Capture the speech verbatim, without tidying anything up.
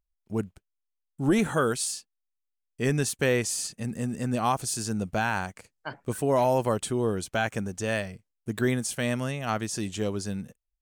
would rehearse in the space, in, in, in the offices in the back before all of our tours back in the day. The Greenitz family, obviously Joe was in